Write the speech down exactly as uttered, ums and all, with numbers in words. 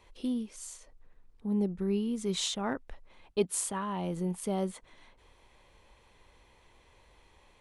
Peace. When the breeze is sharp, it sighs and says,